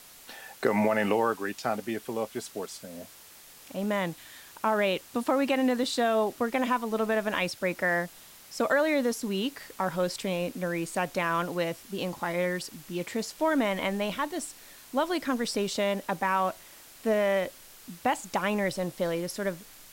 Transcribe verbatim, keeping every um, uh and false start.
Good morning, Laura. Great time to be a Philadelphia sports fan. Amen. All right. Before we get into the show, we're going to have a little bit of an icebreaker. So earlier this week, our host, Trey Nuri, sat down with the Inquirer's Beatrice Foreman, and they had this lovely conversation about the best diners in Philly, to sort of